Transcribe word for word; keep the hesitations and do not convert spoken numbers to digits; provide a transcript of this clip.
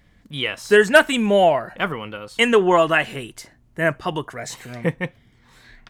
Yes. There's nothing more. Everyone does. In the world I hate than a public restroom.